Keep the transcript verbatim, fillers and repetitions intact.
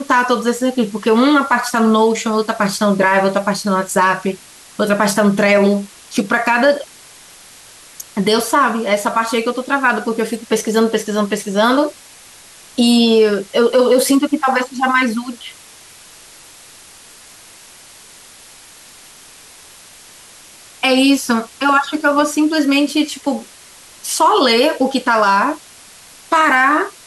juntar todos esses aqui, porque uma parte está no Notion, outra parte está no Drive, outra parte está no WhatsApp, outra parte está no Trello. Tipo, para cada... Deus sabe, é essa parte aí que eu tô travada, porque eu fico pesquisando, pesquisando, pesquisando, e eu, eu, eu sinto que talvez seja mais útil. É isso, eu acho que eu vou simplesmente, tipo, só ler o que tá lá, parar